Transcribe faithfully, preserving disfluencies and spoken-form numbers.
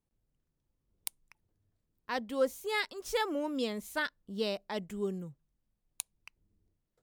Aduosia nkyemu mmiɛnsa yɛ aduonu.